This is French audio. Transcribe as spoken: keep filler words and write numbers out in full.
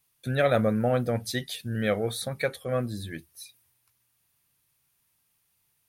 Soutenir l'amendement identique numéro cent quatre-vingt-dix-huit.